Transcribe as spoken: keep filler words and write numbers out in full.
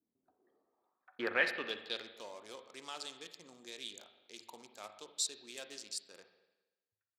Il resto del territorio rimase invece in Ungheria e il comitato seguì ad esistere.